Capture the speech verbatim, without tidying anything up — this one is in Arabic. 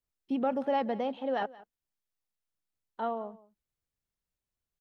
في برضه طلع بدائل حلوه قوي. اه.